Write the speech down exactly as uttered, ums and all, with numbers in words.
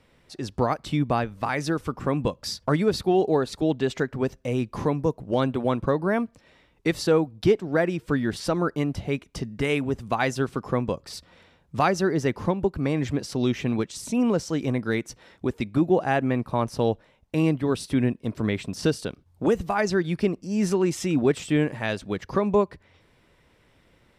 is brought to you by Visor for Chromebooks. Are you a school or a school district with a Chromebook one-to-one program? If so, get ready for your summer intake today with Visor for Chromebooks. Visor is a Chromebook management solution which seamlessly integrates with the Google Admin Console and your student information system. With Visor, you can easily see which student has which Chromebook,